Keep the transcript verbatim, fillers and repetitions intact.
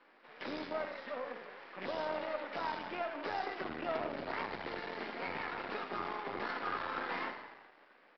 Come on, everybody, get ready to go.